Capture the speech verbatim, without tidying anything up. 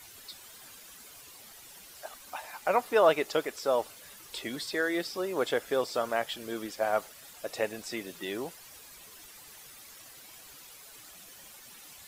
I don't feel like it took itself too seriously, which I feel some action movies have a tendency to do.